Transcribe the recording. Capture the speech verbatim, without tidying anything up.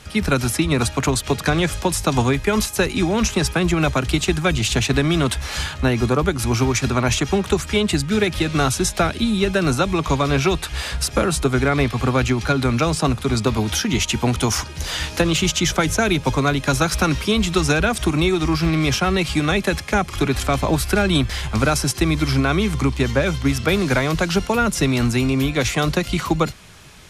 Tradycyjnie rozpoczął spotkanie w podstawowej piątce i łącznie spędził na parkiecie dwadzieścia siedem minut. Na jego dorobek złożyło się dwanaście punktów, pięć zbiórek, jedna asysta i jeden zablokowany rzut. Spurs do wygranej poprowadził Keldon Johnson, który zdobył trzydzieści punktów. Tenisiści Szwajcarii pokonali Kazachstan pięć do zera w turnieju drużyn mieszanych United Cup, który trwa w Australii. Wraz z tymi drużynami w grupie B w Brisbane grają także Polacy, m.in. Iga Świątek i Hubert